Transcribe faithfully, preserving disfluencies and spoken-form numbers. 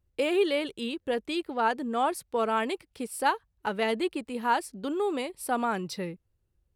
एहि लेल ई प्रतीकवाद नॉर्स पौराणिक खिस्सा आ वैदिक इतिहास दुनूमे समान छै।